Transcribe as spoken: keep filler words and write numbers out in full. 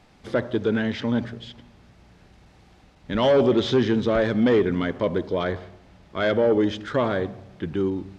affected the national interest. In all the decisions I have made in my public life, I have always tried to do